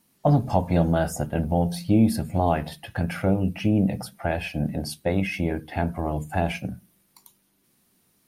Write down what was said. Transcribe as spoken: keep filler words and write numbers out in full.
Other popular method involves use of light to control gene expression in spatio-temporal fashion.